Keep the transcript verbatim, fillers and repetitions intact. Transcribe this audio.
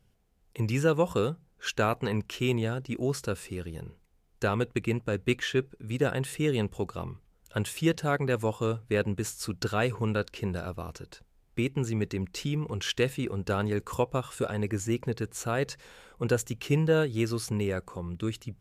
In dieser Woche starten in Kenia die Osterferien. Damit beginnt bei Big Ship wieder ein Ferienprogramm. An vier Tagen der Woche werden bis zu dreihundert Kinder erwartet. Beten Sie mit dem Team und Steffi und Daniel Kroppach für eine gesegnete Zeit und dass die Kinder Jesus näher kommen durch die